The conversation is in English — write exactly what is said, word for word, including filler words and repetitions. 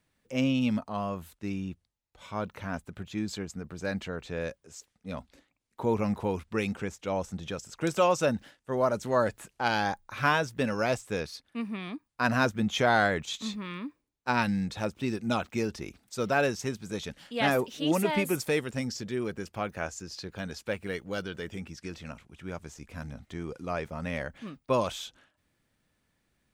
aim of the podcast, the producers and the presenter, to, you know, quote unquote, bring Chris Dawson to justice. Chris Dawson, for what it's worth, uh, has been arrested mm-hmm. and has been charged mm-hmm. and has pleaded not guilty. So that is his position. Yes, now, one says, of people's favourite things to do with this podcast is to kind of speculate whether they think he's guilty or not, which we obviously cannot do live on air. Hmm. But